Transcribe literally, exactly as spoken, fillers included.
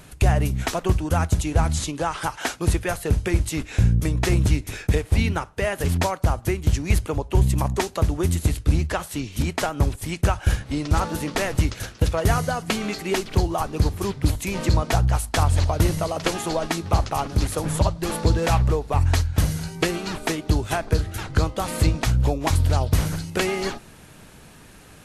Querem pra torturar, te tirar, te xingar. Lucifer, a serpente, me entende? Refina, pesa, exporta, vende. Juiz, promotor, se matou, tá doente, se explica. Se irrita, não fica e nada os impede. Despraiada, vi, me criei, tô lá. Nego fruto, sim, de mandar cascar. Se é quarenta ladrão, sou ali, babá. Na missão só Deus poderá provar. Bem feito, rapper, canta assim, com astral preto.